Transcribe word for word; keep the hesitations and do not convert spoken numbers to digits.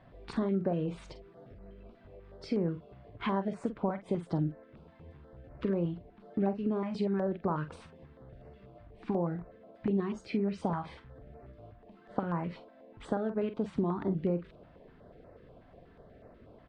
Time-based. two. Have a support system. three. Recognize your roadblocks. four. Be nice to yourself. five. Celebrate the small and big.